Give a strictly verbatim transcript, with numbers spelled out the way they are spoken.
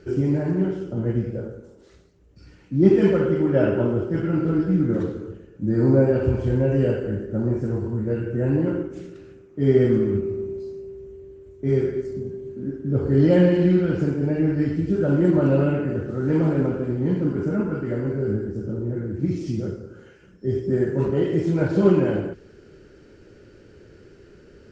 cien años amerita. Y este en particular, cuando esté pronto el libro de una de las funcionarias que también se va a publicar este año, eh, eh, los que lean el libro del centenario del edificio también van a ver que los problemas de mantenimiento empezaron prácticamente desde que se terminó el edificio, este, porque es una zona